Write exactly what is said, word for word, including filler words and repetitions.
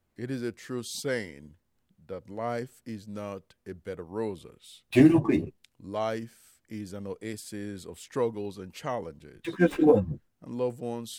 It is a true saying that life is not a bed of roses. Life is an oasis of struggles and challenges. And loved ones